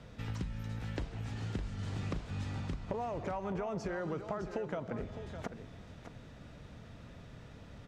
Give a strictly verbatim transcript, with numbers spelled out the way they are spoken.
Hello, Calvin Jones here with Park Tool Company.